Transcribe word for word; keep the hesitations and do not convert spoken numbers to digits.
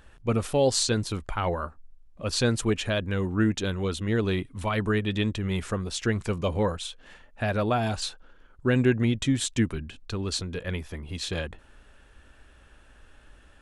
but a false sense of power, a sense which had no root and was merely vibrated into me from the strength of the horse, had, alas, rendered me too stupid to listen to anything he said.